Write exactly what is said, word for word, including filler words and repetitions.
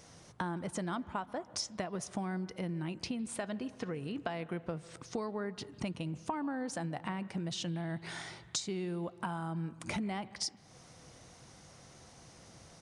Um, it's a nonprofit that was formed in nineteen seventy-three by a group of forward-thinking farmers and the Ag Commissioner to um, connect